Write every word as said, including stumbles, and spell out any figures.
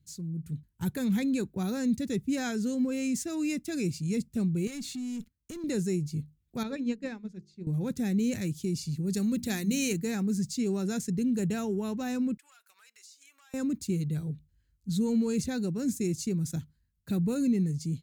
sun mutu. A kan hanyar ƙwaron ta tafiya zomo ya yi sauri ya tare shi ya tambaye shi inda zai je. Ƙwaron ya gaya masa cewa wata ne ya aike shi wajen mutane ya gaya musu cewa za su dinga dawowa bayan mutuwa kamar da shi ma ya mutu ya dawo. Zomo ya sha gabansa ya ce masa, ka bar ni na je,